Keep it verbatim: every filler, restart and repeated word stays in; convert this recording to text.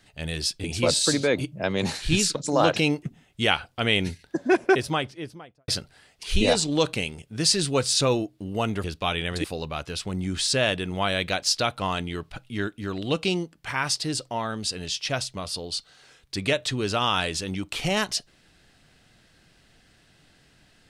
and is and he's pretty big. He, I mean, he's looking. Yeah, I mean, it's Mike. It's Mike Tyson. He yeah. is looking. This is what's so wonderful. His body and everything full about this. When you said and why I got stuck on you're you're you're looking past his arms and his chest muscles to get to his eyes, and you can't.